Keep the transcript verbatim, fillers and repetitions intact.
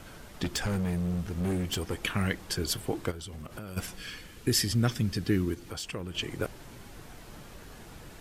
determine the moods or the characters of what goes on at Earth. This is nothing to do with astrology. That